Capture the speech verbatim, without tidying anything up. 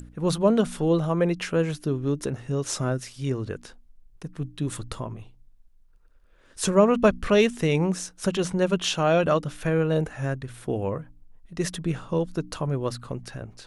It was wonderful how many treasures the woods and hillsides yielded. That would do for Tommy. Surrounded by playthings such as never child out of fairyland had before, it is to be hoped that Tommy was content.